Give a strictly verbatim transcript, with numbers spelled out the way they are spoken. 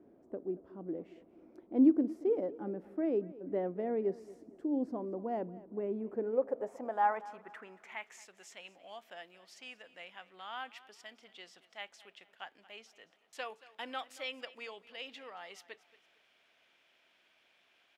that we publish. And you can see it, I'm afraid. There are various tools on the web where you can look at the similarity between texts of the same author, and you'll see that they have large percentages of text which are cut and pasted. So I'm not saying that we all plagiarize, but